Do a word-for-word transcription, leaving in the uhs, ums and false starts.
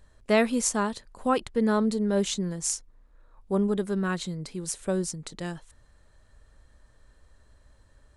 There he sat, quite benumbed and motionless. One would have imagined he was frozen to death.